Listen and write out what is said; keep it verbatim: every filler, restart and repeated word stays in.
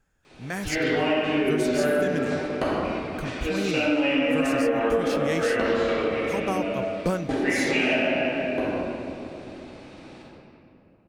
masculine versus feminine, complaining versus appreciation. How about abundance?